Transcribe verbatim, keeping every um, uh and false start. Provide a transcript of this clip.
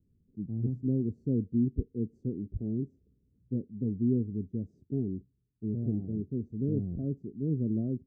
The, mm-hmm. the snow was so deep at, at certain points that the wheels would just spin, and it right. couldn't go any further. So there was right. parts, there was a large